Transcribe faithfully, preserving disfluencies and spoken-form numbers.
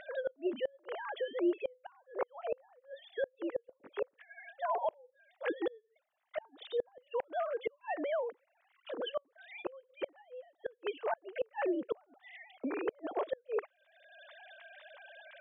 你觉得呀，就是一些大的那种 A I 的设计的东西，然后但是讲实在说呢，就还没有怎么说，因为现在 A I 设计出来，你可以看一段语言或者你